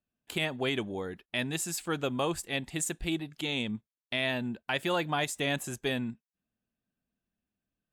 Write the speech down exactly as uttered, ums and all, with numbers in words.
Can't Wait award, and this is for the most anticipated game. And I feel like my stance has been